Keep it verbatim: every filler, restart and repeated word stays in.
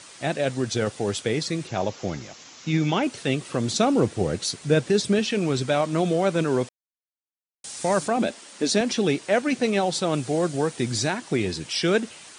at Edwards Air Force Base in California. You might think from some reports that this mission was about no more than a report. Far from it. Essentially, everything else on board worked exactly as it should,